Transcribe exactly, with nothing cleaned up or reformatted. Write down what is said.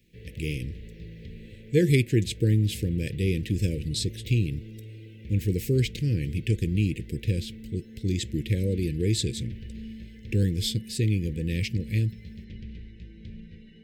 game. Their hatred springs from that day in two thousand sixteen, when for the first time he took a knee to protest pol- police brutality and racism during the singing of the national anthem.